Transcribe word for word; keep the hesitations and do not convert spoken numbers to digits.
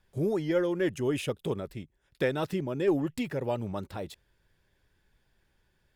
હું ઈયળોને જોઈ શકતો નથી. તેનાથી મને ઉલટી કરવાનું મન થાય છે.